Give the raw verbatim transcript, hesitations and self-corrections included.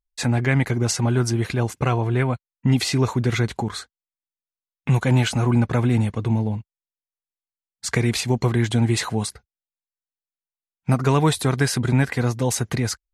ногами, когда самолет завихлял вправо-влево, не в силах удержать курс. «Ну, конечно, руль направления», — подумал он. Скорее всего, поврежден весь хвост. Над головой стюардессы-брюнетки раздался треск,